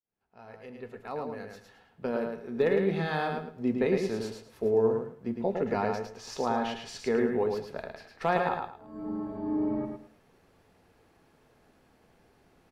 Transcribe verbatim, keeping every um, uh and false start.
uh, in different elements. But there you have the basis for the poltergeist slash scary voice effect. Try it out.